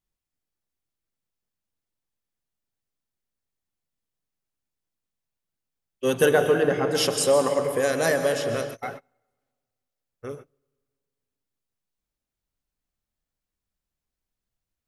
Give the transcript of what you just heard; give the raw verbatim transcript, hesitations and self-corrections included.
ترجع تقول لي دي حياتي الشخصيه وانا حر فيها؟ لا يا باشا، لا، تعالى. ها؟